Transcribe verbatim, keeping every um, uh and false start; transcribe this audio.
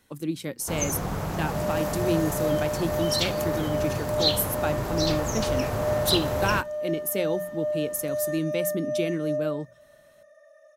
of the research says that by doing so and by taking steps, you're going to reduce your costs by becoming more efficient. So that in itself will pay itself. So the investment generally will.